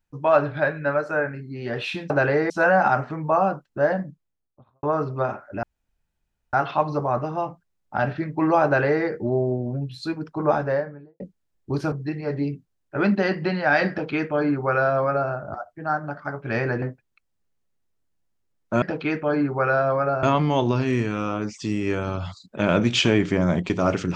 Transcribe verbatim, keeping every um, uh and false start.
بعض بقالنا مثلا يجي عشرين سنة سنة عارفين بعض، فاهم؟ خلاص بقى العيال حافظة بعضها، عارفين كل واحد على ايه ومصيبة كل واحد هيعمل ايه وسط الدنيا دي. طب انت ايه الدنيا، عيلتك ايه طيب؟ ولا ولا عارفين عنك حاجة في العيلة دي؟ عيلتك ايه طيب؟ ولا يا ولا عم والله، آه، عيلتي، آه، آه، اديك شايف يعني، اكيد عارف